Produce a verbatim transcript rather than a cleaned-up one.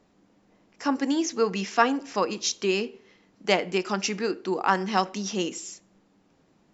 companies will be fined for each day that they contribute to unhealthy haze